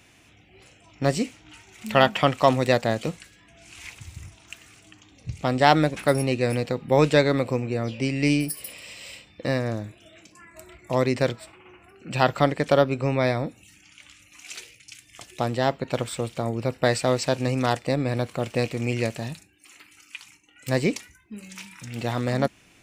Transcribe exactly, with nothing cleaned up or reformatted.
ना जी, थोड़ा ठंड कम हो जाता है तो। पंजाब में कभी नहीं गए, नहीं तो बहुत जगह में घूम गया हूँ, दिल्ली और इधर झारखंड के तरफ भी घूम आया हूँ। पंजाब की तरफ सोचता हूँ, उधर पैसा वैसा नहीं मारते हैं, मेहनत करते हैं तो मिल जाता है ना जी। जहाँ मेहनत